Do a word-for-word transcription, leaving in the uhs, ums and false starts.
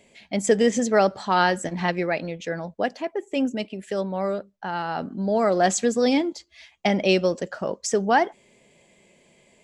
And so this is where I'll pause and have you write in your journal, what type of things make you feel more, uh, more or less resilient and able to cope? So what